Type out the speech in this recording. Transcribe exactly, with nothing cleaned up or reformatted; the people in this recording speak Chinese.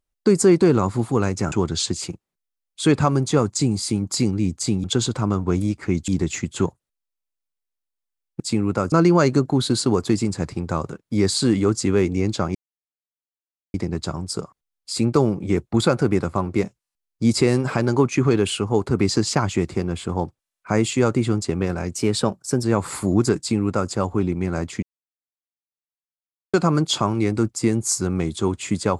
对这一对老夫妇来讲做的事情，所以他们就要尽心尽力尽意，这是他们唯一可以的去做。进入到那另外一个故事是我最近才听到的，也是有几位年长一点的长者，行动也不算特别的方便。以前还能够聚会的时候，特别是下雪天的时候，还需要弟兄姐妹来接送，甚至要扶着进入到教会里面来去。就他们常年都坚持每周去教